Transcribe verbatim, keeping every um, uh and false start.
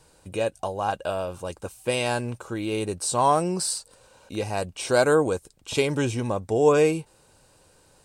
You get a lot of like the fan-created songs. You had Treader with Chambers You My Boy.